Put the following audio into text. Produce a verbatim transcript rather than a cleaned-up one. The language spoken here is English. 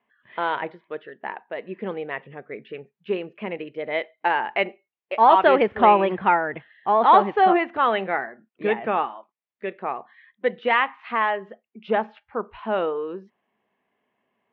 Uh, I just butchered that, but you can only imagine how great James James Kennedy did it. Uh, and also his calling card. Also, also his, call- his calling card. Good yes. call. Good call. But Jax has just proposed